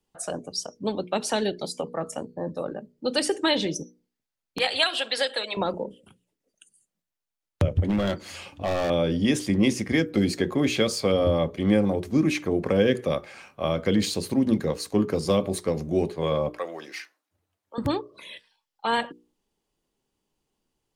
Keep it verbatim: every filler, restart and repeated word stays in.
процентов. Ну, вот абсолютно стопроцентная доля. Ну, то есть это моя жизнь. Я, я уже без этого не могу. Да, понимаю. А если не секрет, то есть какой сейчас а, примерно вот выручка у проекта, а, количество сотрудников, сколько запусков в год а, проводишь? Угу. А...